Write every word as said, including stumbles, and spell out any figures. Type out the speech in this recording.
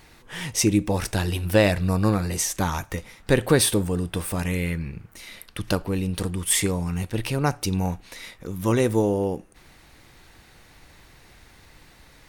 Si riporta all'inverno, non all'estate. Per questo ho voluto fare tutta quell'introduzione, perché un attimo volevo